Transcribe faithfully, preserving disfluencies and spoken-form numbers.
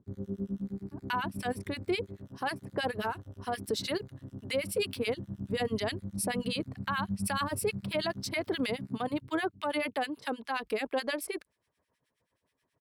आ संस्कृति, हस्तकरघा, हस्तशिल्प, देशी खेल, व्यंजन, संगीत आ साहसिक खेलक क्षेत्रमे मणिपुरक पर्यटन क्षमताकेँ प्रदर्शित